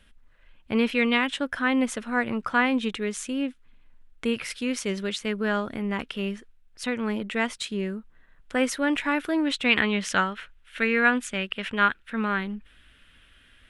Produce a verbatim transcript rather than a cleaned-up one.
And if your natural kindness of heart inclines you to receive the excuses which they will, in that case, certainly address to you, place one trifling restraint on yourself, for your own sake, if not for mine.